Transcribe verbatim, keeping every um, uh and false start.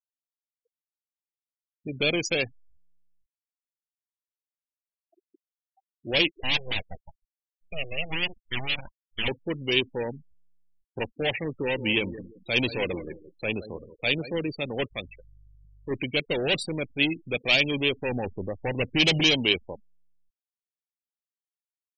You better say white output waveform proportional to our B M, sinusoidal wave, sinusoidal. Sinusoid is an odd function. So to get the odd symmetry, the triangle waveform also, the, for the P W M waveform.